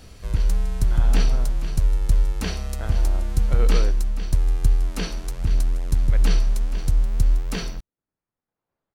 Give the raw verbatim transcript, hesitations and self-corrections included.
อ่าอ่าเออเออ